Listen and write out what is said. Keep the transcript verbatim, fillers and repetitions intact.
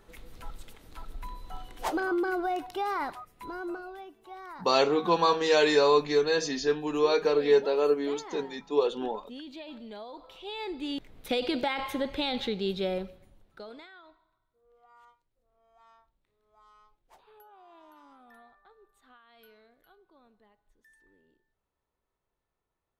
Mama, wake up! Mama, wake up! Barruko mamiari dagokionez, izenburuak argi eta garbi uzten ditu asmoa. D J, no candy. Take it back to the pantry, D J. Go now.